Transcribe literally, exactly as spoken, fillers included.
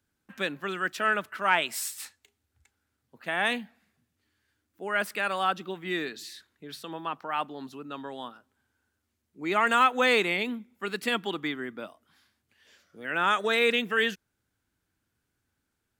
happen for the return of Christ. Okay? Four eschatological views. Here's some of my problems with number one. We are not waiting for the temple to be rebuilt. We are not waiting for Israel.